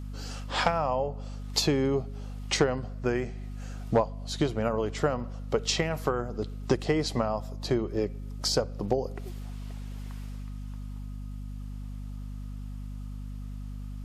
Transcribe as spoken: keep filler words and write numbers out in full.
how to trim the, well, excuse me, not really trim, but chamfer the, the case mouth to accept the bullet.